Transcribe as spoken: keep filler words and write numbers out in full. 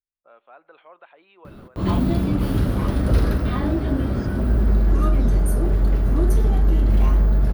ف فهل ده الحوار ده حقيقي والّا والّا إيه؟